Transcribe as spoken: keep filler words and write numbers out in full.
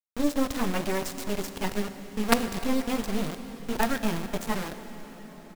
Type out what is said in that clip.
Lose no time, my dearest, sweetest Catherine, in writing to him and to me, whoever am, et cetera.